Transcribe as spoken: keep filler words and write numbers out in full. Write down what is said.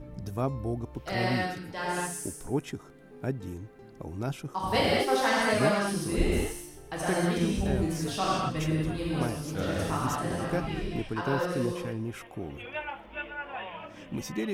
два бога-покровителя. Ähm, у прочих один, а у наших... Auch wenn du es wahrscheinlich selber nicht so willst. Неаполитанской начальной школы. Мы сидели